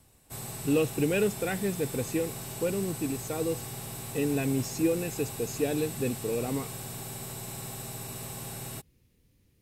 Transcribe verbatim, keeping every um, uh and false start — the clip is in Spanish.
Los primeros trajes de presión fueron utilizados en las misiones especiales del programa